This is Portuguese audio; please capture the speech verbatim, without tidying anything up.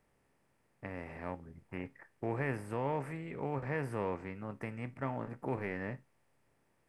É, realmente. Ou resolve ou resolve. Não tem nem pra onde correr, né?